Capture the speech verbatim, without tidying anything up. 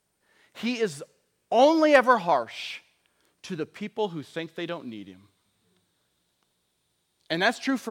He is only ever harsh to the people who think they don't need him. And that's true for